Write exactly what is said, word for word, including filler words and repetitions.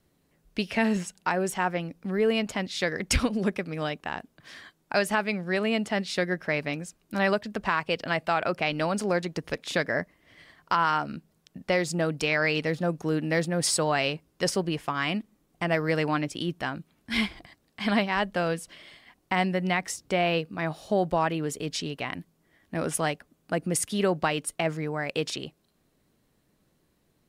because I was having really intense sugar. Don't look at me like that. I was having really intense sugar cravings, and I looked at the package and I thought, okay, no one's allergic to th- sugar. Um, there's no dairy, there's no gluten, there's no soy. This will be fine. And I really wanted to eat them. And I had those, and the next day my whole body was itchy again. And it was like like mosquito bites everywhere, itchy.